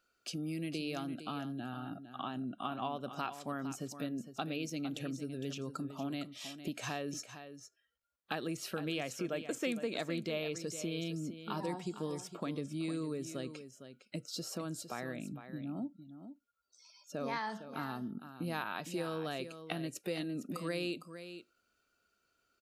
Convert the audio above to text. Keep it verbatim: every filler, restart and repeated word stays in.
community on on uh, on on all the platforms has been amazing in terms of the visual component, because at least for me, I see like the same thing every day. So seeing other people's point of view is like, it's just so inspiring, you know? So yeah, um, yeah, I feel like, and it's been great, great